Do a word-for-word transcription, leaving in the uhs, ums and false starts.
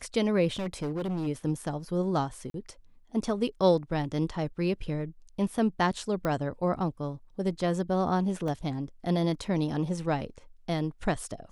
next generation or two would amuse themselves with a lawsuit, until the old Brandon type reappeared in some bachelor brother or uncle with a Jezebel on his left hand and an attorney on his right, and presto,